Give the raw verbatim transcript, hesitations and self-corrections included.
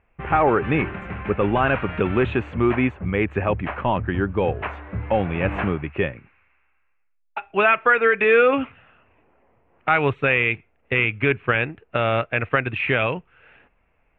power it needs, with a lineup of delicious smoothies made to help you conquer your goals. Only at Smoothie King. Without further ado, I will say a good friend uh, and a friend of the show,